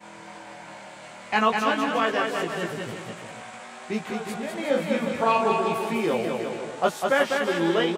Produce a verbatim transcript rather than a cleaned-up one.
And I'll tell you why that's significant. Because many of you probably feel, especially late